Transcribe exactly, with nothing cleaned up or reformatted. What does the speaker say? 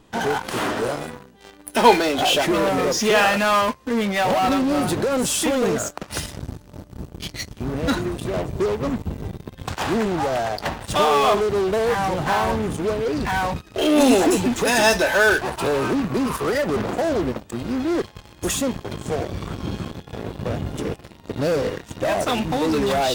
Oh man, just shot me in the face. Yeah, I know. We're gonna get a lot of uh, a gunslinger. You have yourself, Pilgrim. You uh, stole oh. a little leg from harm's way. Ow. Ooh, that had to hurt. Uh, we'd be forever beholden for you. We're simple folk. But uh, the mayor's got some holding your